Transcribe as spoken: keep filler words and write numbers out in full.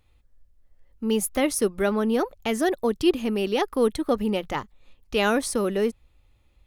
Mister Subramaniam এজন অতি ধেমেলীয়া কৌতুক অভিনেতা। তেওঁৰ শ্ব'লৈ